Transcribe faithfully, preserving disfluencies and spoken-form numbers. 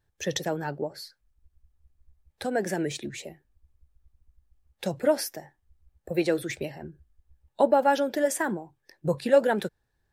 przeczytał na głos. Tomek zamyślił się. To proste, powiedział z uśmiechem. Oba ważą tyle samo, bo kilogram to